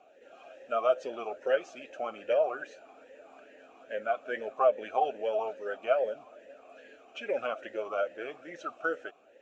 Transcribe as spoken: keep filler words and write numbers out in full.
Now that's a little pricey, twenty dollars, and that thing will probably hold well over a gallon. But you don't have to go that big. These are perfect.